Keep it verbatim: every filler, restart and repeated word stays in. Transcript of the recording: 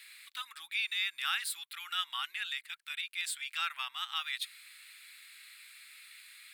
ગૌતમ ઋગીને ન્યાય સૂત્રોના માન્ય લેખક તરીકે સ્વીકારવામાં આવે છે.